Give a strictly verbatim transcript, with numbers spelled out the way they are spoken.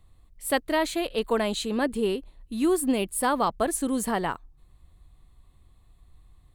सतराशे एकोणऐंशी मध्ये यूजनेटचा वापर सुरू झाला.